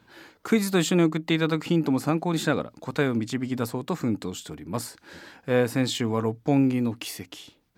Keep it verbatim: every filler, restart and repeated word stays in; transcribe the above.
クイズと一緒に送っていただくヒントも参考にしながら答えを導き出そうと奮闘しております。えー、先週は六本木の奇跡、